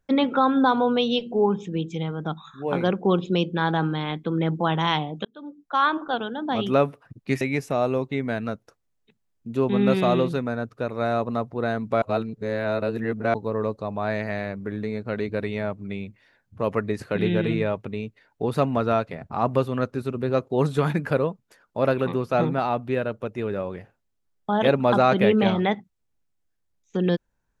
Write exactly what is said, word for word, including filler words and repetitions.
इतने कम दामों में ये कोर्स बेच रहे हैं, बताओ। वही। अगर कोर्स में इतना दम है, तुमने पढ़ा है, तो तुम काम करो ना भाई। मतलब किसी की सालों की मेहनत, जो बंदा सालों हम्म। से मेहनत कर रहा है, अपना पूरा एम्पायर डाल गया है, रजनी ब्रांड करोड़ों कमाए हैं, बिल्डिंगें खड़ी करी हैं अपनी, प्रॉपर्टीज खड़ी करी है हम्म। अपनी, वो सब मजाक है। आप बस उनतीस रुपए का कोर्स ज्वाइन करो और अगले दो साल में आप भी अरबपति हो जाओगे। और यार मजाक है अपनी क्या? मेहनत, सुनो,